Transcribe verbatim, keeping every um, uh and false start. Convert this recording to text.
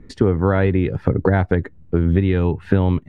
to a variety of photographic, video, film,